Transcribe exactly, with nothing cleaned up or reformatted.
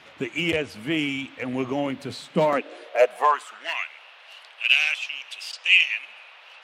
the E S V, and we're going to start at verse one. I'd ask you to stand